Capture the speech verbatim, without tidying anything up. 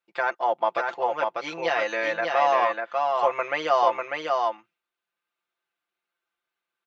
มีการออกมาประท้วงแบบยิ่งใหญ่เลยแล้วก็คนมันไม่ยอมมันไม่ยอม